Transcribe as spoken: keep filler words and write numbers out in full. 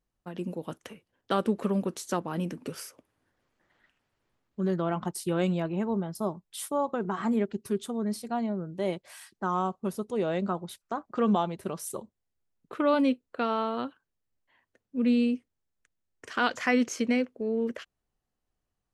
말인 것 같아. 나도 그런 거 진짜 많이 느꼈어. 오늘 너랑 같이 여행 이야기 해보면서 추억을 많이 이렇게 들춰보는 시간이었는데, 나 벌써 또 여행 가고 싶다? 그런 마음이 들었어. 그러니까 우리 다 잘 지내고